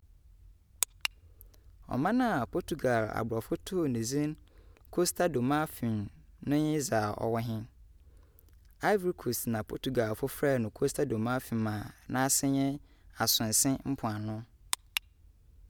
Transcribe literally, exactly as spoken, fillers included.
Ɔman a Portugal aborɔfo too ne dzin Costa do Marfin no nye dza ɔwɔ he. Ivory Coast na Portugal fo frɛ no Costa do Marfin a n'ase nye Asonse mpoano.